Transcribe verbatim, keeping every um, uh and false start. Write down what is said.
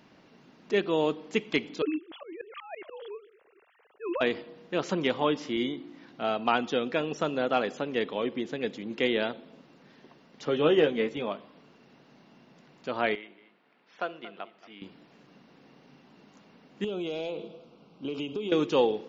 一個積極進取，係一個新嘅開始。誒，萬象更新啊，帶嚟新嘅改變、新嘅轉機啊。除咗一樣嘢之外，就係、是、新年立志呢樣嘢，年年都要做。